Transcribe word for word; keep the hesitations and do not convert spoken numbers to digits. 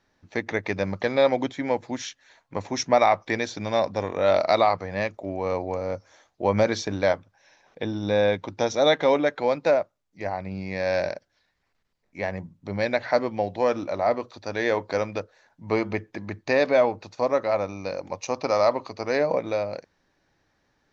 فكره كده المكان اللي انا موجود فيه ما فيهوش ما فيهوش ملعب تنس ان انا اقدر آه، العب هناك و... و... وامارس اللعب. ال... كنت هسألك اقول لك هو انت يعني آه، يعني بما انك حابب موضوع الالعاب القتاليه والكلام ده، ب... بت... بتتابع وبتتفرج على الماتشات الالعاب القتاليه ولا؟